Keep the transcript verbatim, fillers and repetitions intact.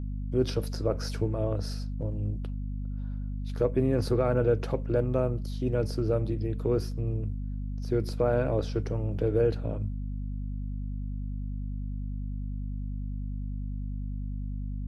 Wirtschaftswachstum aus. Und ich glaube, Indien ist sogar einer der Top-Länder mit China zusammen, die die größten C O zwei Ausschüttungen der Welt haben.